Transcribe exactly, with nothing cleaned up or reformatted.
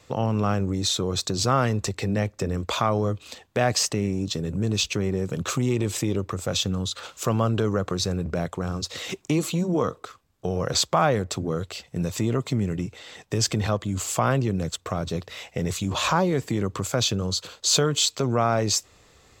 online resource designed to connect and empower backstage and administrative and creative theater professionals from underrepresented backgrounds. If you work or aspire to work in the theater community, this can help you find your next project. And if you hire theater professionals, search the Rise